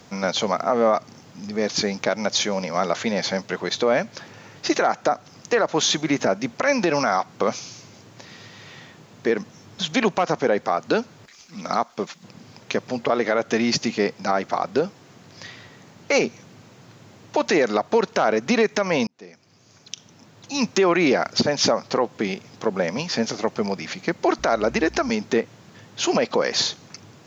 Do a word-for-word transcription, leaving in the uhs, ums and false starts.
insomma aveva diverse incarnazioni, ma alla fine sempre questo è. Si tratta della possibilità di prendere un'app per, sviluppata per iPad, un'app che appunto ha le caratteristiche da iPad, e poterla portare direttamente, in teoria senza troppi problemi, senza troppe modifiche, portarla direttamente su macOS.